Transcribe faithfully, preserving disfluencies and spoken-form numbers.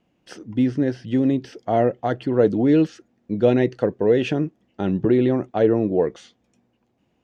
business units are Accurate Wheels, Gunite Corporation, and Brillion Iron Works.